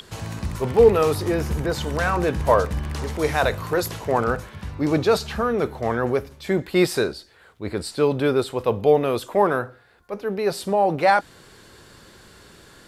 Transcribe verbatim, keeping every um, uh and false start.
The bullnose is this rounded part. If we had a crisp corner, we would just turn the corner with two pieces. We could still do this with a bullnose corner, but there'd be a small gap.